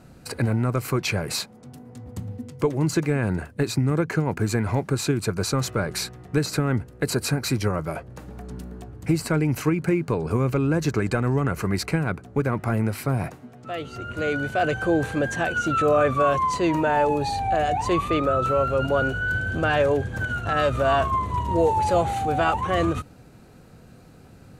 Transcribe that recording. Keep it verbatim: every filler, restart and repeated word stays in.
in another foot chase. But once again, it's not a cop who's in hot pursuit of the suspects. This time, it's a taxi driver. He's tailing three people who have allegedly done a runner from his cab without paying the fare. Basically, we've had a call from a taxi driver, two males, uh, two females rather, and one male have uh, walked off without paying the